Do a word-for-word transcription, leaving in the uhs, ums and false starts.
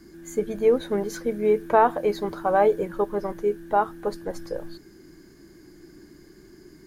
Ces vidéos sont distribuées par et son travail est représenté par Postmasters.